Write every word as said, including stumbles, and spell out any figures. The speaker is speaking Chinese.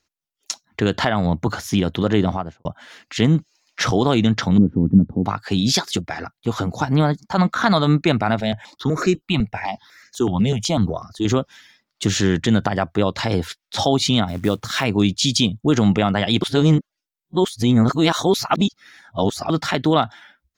这个太让我们不可思议了。读到这一段话的时候，人稠到一定程度的时候，真的头发可以一下子就白了，就很快。因为他能看到他们变白了，发现从黑变白，所以我没有见过啊。所以说，就是真的大家不要太操心啊，也不要太过于激进。为什么不让大家一都是都是这样？哎呀，好傻逼哦，傻的太多了。